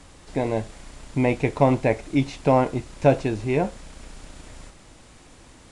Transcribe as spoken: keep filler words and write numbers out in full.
It's gonna make a contact each time it touches here.